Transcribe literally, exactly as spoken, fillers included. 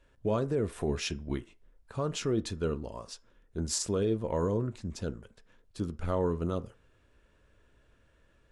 Why therefore should we, contrary to their laws, enslave our own contentment to the power of another?